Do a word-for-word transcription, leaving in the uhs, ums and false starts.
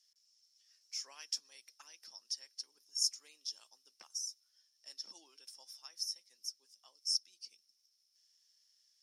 Try to make eye contact with the stranger on the bus and hold it for five seconds without speaking.